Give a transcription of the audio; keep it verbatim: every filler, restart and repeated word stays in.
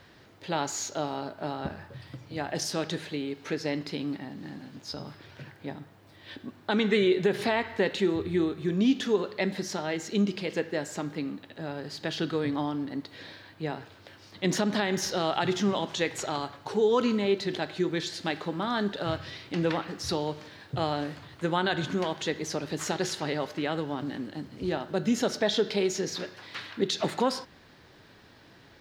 plus uh, uh, yeah, assertively presenting and, and so, yeah. I mean, the, the fact that you, you, you need to emphasize indicates that there's something uh, special going on, and yeah. And sometimes uh, additional objects are coordinated, like here is my command. Uh, in the one, so uh, the one additional object is sort of a satisfier of the other one, and, and yeah. But these are special cases, which of course